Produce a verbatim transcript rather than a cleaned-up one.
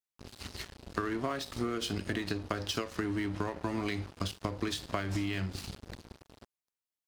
A revised version edited by Geoffrey V. Bromley was published by V M.